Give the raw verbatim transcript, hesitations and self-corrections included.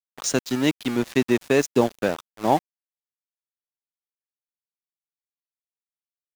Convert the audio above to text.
satiné qui me fait des fesses d'enfer, non?